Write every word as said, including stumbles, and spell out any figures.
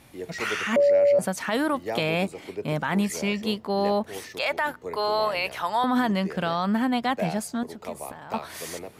그래서 자유롭게 예, 많이 즐기고 깨닫고 예, 경험하는 그런 한 해가 되셨으면 좋겠어요.